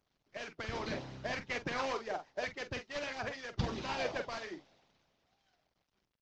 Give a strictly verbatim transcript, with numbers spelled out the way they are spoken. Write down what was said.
El peor es el que te odia, el que te quiere agarrar y deportar de este país.